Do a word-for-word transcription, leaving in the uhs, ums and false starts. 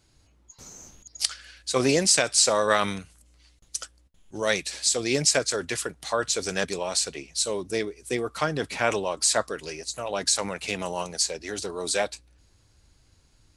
So the insets are, um, right, so the insets are different parts of the nebulosity. So they, they were kind of cataloged separately. It's not like someone came along and said, here's the rosette,